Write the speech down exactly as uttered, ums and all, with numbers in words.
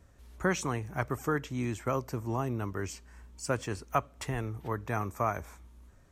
Personally, I prefer to use relative line numbers such as up ten or down five.